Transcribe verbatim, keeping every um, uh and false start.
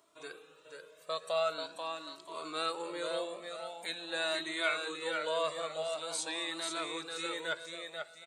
فقال وما أمروا إلا ليعبدوا الله مخلصين له الدين